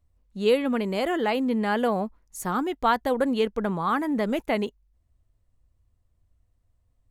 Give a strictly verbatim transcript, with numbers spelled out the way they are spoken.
ஏழு மணி நேரம் லைன் நின்னாலும் சாமி பார்த்தவுடன் ஏற்படும் ஆனந்தமே தனி.